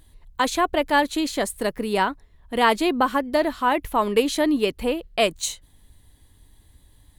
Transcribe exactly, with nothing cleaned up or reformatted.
अशा प्रकारची शस्त्रक्रिया राजे बहाद्दर हार्ट फाउंडेशन येथे एच.